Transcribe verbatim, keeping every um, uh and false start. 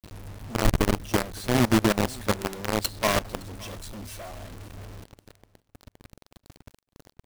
Robert Jackson begins career as part of the Jackson five.